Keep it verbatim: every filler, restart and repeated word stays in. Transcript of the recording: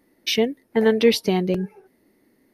and understanding.